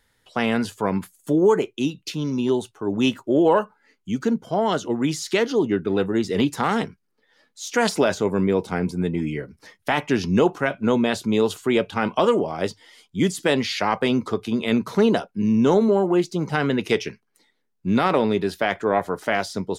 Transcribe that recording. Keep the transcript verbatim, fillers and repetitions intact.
plans from four to eighteen meals per week, or you can pause or reschedule your deliveries anytime. Stress less over mealtimes in the new year. Factor's no prep, no mess meals free up time. Otherwise, you'd spend shopping, cooking, and cleanup. No more wasting time in the kitchen. Not only does Factor offer fast, simple